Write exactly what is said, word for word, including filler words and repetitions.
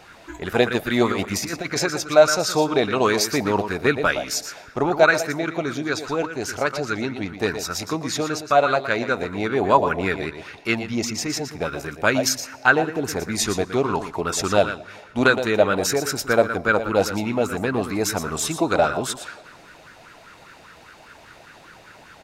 El Frente Frío veintisiete, que se desplaza sobre el noroeste y norte del país, provocará este miércoles lluvias fuertes, rachas de viento intensas y condiciones para la caída de nieve o aguanieve en dieciséis entidades del país, alerta el Servicio Meteorológico Nacional. Durante el amanecer se esperan temperaturas mínimas de menos diez a menos cinco grados,